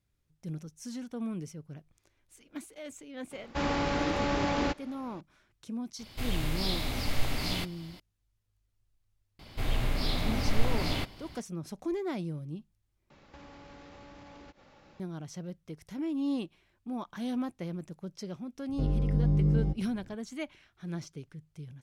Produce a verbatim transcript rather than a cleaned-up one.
っていうのと通じると思うんですよ。これすいませんすいません相手の気持ちっていうのを、うん、気持ちをどっかその損ねないようにながら喋っていくために、もう謝って謝ってこっちが本当にへりくだっていくような形で話していくっていうような